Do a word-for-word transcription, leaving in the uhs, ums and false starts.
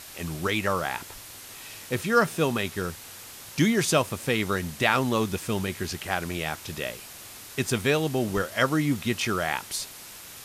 and rate our app. If you're a filmmaker, do yourself a favor and download the Filmmakers Academy app today. It's available wherever you get your apps.